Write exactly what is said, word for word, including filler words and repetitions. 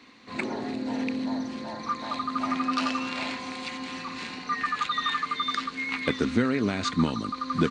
At the very last moment, the